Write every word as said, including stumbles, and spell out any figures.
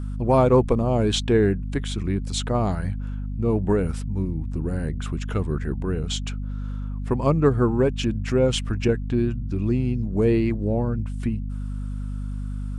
The wide-open eyes stared fixedly at the sky. No breath moved the rags which covered her breast. From under her wretched dress projected the lean, way-worn feet.